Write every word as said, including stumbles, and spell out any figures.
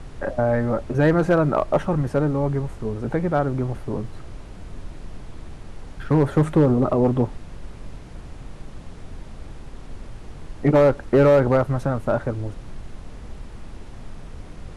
ايوه، زي مثلا اشهر مثال اللي هو جيم اوف ثرونز، انت كده عارف جيم اوف ثرونز. شوف شفته ولا لا برضه؟ ايه رايك ايه رايك بقى في مثلا في اخر موسم؟